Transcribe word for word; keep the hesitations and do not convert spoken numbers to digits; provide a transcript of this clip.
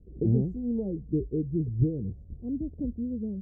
It mm-hmm. just seemed like the, it just vanished. I'm just confused on